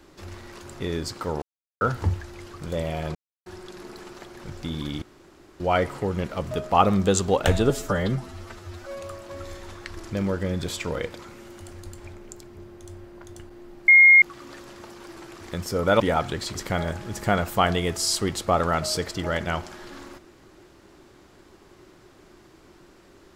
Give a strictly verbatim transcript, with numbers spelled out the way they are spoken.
is greater than the y-coordinate of the bottom visible edge of the frame, then we're going to destroy it. And so that'll be objects. It's kind of it's kind of finding its sweet spot around sixty right now.